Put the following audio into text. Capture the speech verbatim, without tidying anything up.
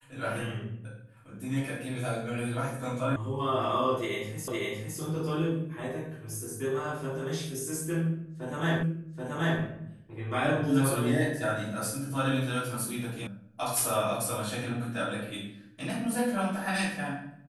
الواحد والدنيا كركبت على دماغي، الواحد كان طالب. ما هو اه ت- يعني تحس يعني تحس وانت طالب حياتك مستسلمة، فانت ماشي في السيستم، فتمام فتمام. لكن بعد ما توصل. مسؤوليات يعني، اصل انت طالب، انت دلوقتي مسؤوليتك ايه؟ اقصى اقصى مشاكل ممكن تقابلك ايه؟ انك مذاكره وامتحانات يعني.